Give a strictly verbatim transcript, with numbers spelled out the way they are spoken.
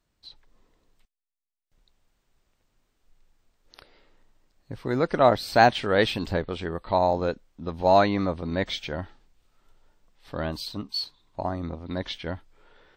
If we look at our saturation tables, you recall that the volume of a mixture, for instance, volume of a mixture,